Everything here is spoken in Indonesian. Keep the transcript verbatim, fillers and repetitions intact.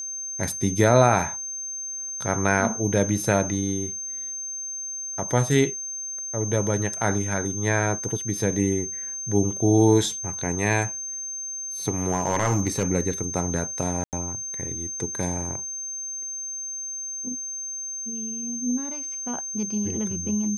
S tiga lah, karena udah bisa di apa sih, udah banyak alih-alihnya, terus bisa dibungkus, makanya semua orang bisa belajar tentang data kayak gitu Kak. Oke, menarik sih Kak. Jadi Gitu. lebih pengen